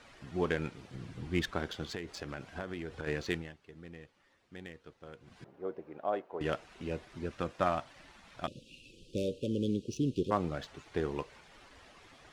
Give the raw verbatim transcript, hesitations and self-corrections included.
vuoden viisi kahdeksan seitsemän häviötä ja sen jälkeen menee, menee tota, joitakin aikoja. Ja, ja tota, tämmöinen niin kuin syntirangaistus